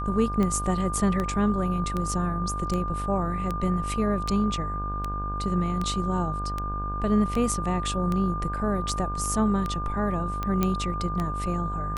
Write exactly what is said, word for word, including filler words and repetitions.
The weakness that had sent her trembling into his arms the day before had been the fear of danger to the man she loved, but in the face of actual need, the courage that was so much a part of her nature did not fail her.